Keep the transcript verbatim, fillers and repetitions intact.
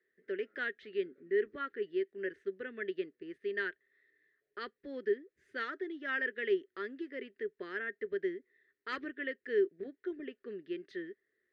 தொலைக்காட்சியின் நிர்வாக இயக்குனர் சுப்பிரமணியன் பேசினார். அப்போது சாதனையாளர்களை அங்கீகரித்து பாராட்டுவது அவர்களுக்கு ஊக்கமளிக்கும் என்று